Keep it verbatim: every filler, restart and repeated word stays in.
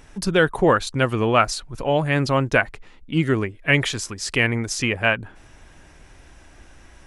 to their course nevertheless, with all hands on deck, eagerly, anxiously scanning the sea ahead.